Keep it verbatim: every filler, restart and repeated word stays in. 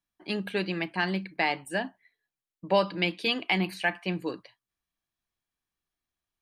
including metallic beds, both making and extracting wood.